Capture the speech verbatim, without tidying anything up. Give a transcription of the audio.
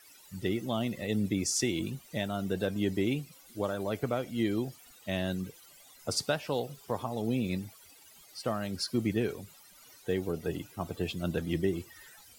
Dateline N B C, and on the W B, What I Like About You, and a special for Halloween starring Scooby-Doo. They were the competition on W B.